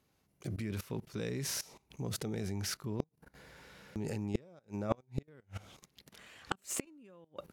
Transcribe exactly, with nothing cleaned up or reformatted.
a beautiful place, most amazing school. And yeah, and now I'm here. I've seen your